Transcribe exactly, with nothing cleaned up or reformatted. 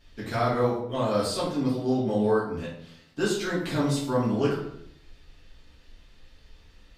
Chicago, uh, something with a little Malort in it. This drink comes from the liquor